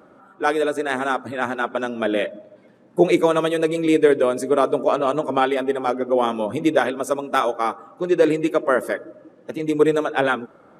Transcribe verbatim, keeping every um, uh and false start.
Lagi nila hinahanap, hinahanapan ng mali. Kung ikaw naman yung naging leader doon, siguradong kung ano-anong kamalian din na magagawa mo. Hindi dahil masamang tao ka, kundi dahil hindi ka perfect. At hindi mo rin naman alam